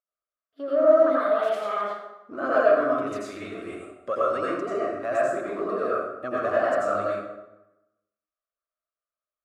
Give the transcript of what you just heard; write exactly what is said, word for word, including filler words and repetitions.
You really want to make that? Not everyone gets P two P, but LinkedIn has the people to do it, and with that, Tony,